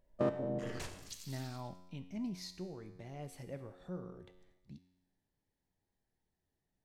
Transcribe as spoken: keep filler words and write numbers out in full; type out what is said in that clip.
Now, in any story Baz had ever heard,